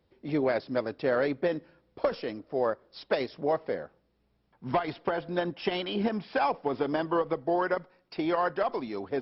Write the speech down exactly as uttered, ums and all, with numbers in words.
U S military been pushing for space warfare. Vice President Cheney himself was a member of the board of T R W, his